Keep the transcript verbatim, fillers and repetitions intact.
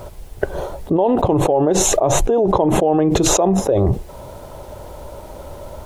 Nonconformists are still conforming to something.